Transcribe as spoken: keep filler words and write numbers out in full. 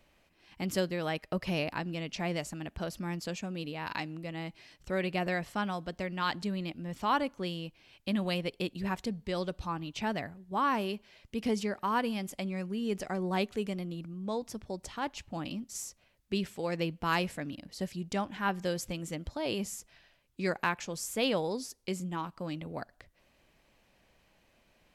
And so they're like, okay, I'm going to try this. I'm going to post more on social media. I'm going to throw together a funnel, but they're not doing it methodically in a way that it, you have to build upon each other. Why? Because your audience and your leads are likely going to need multiple touch points before they buy from you. So if you don't have those things in place, your actual sales is not going to work.